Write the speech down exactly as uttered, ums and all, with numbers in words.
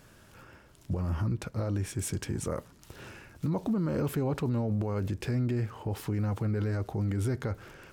Bwana Hunt alisisitiza. Na makumi maelfu ya watu wameombwa wajitenge, hofu inapoendelea kuongezeka